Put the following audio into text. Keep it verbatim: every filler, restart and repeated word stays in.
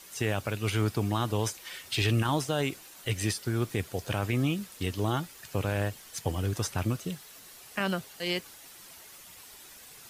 a predĺžujú tú mladosť. Čiže naozaj existujú tie potraviny, jedlá, ktoré spomaľujú to starnutie? Áno, je